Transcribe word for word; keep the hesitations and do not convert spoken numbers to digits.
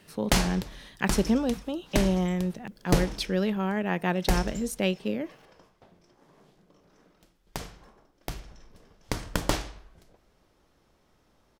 full time. I took him with me, and I worked really hard. I got a job at his daycare.